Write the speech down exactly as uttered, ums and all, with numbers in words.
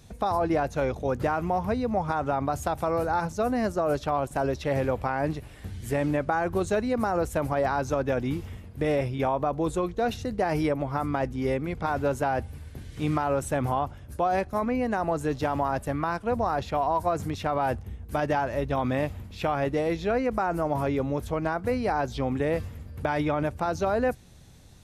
فعالیت‌های خود در ماه‌های محرم و صفرالاحزان هزار و چهارصد و چهل و پنج ضمن برگزاری مراسم‌های عزاداری به احیا و بزرگداشت دهی محمدیه می‌پردازد. این مراسم‌ها با اقامه نماز جماعت مغرب و عشا آغاز می‌شود و در ادامه شاهد اجرای برنامه‌های متنوعی از جمله بیان فضائل